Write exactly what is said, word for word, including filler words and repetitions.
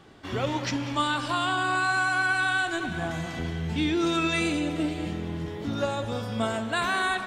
Broke my heart and now you leave me, love of my life.